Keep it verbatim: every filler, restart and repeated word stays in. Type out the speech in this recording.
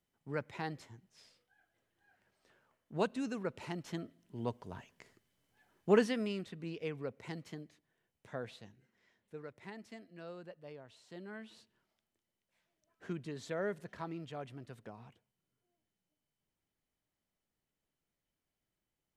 repentance. What do the repentant look like? What does it mean to be a repentant person? The repentant know that they are sinners who deserve the coming judgment of God.